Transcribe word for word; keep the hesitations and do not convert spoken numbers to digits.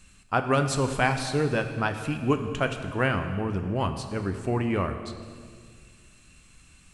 I'd run so fast, sir, that my feet wouldn't touch the ground more than once every forty yards.